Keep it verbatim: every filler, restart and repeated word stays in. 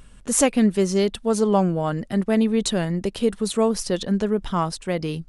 The second visit was a long one, and when he returned, the kid was roasted and the repast ready.